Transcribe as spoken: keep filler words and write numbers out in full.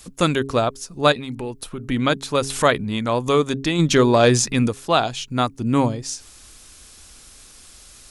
thunderclaps, lightning bolts would be much less frightening, although the danger lies in the flash, not the noise.